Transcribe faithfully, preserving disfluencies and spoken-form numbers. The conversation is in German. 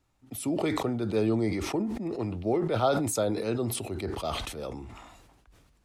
Suche konnte der Junge gefunden und wohlbehalten seinen Eltern zurückgebracht werden.